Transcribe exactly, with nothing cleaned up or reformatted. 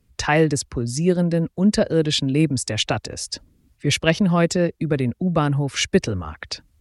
Teil des pulsierenden, unterirdischen Lebens der Stadt ist. Wir sprechen heute über den U-Bahnhof Spittelmarkt.